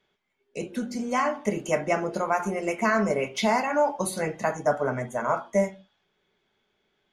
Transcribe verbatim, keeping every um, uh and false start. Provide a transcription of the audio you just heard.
E tutti gli altri che abbiamo trovati nelle camere c'erano o sono entrati dopo la mezzanotte?